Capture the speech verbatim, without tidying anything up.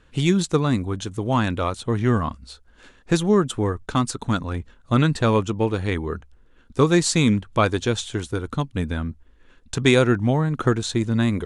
He used the language of the Wyandots or Hurons. His words were, consequently, unintelligible to Heyward, though they seemed, by the gestures that accompanied them, to be uttered more in courtesy than anger.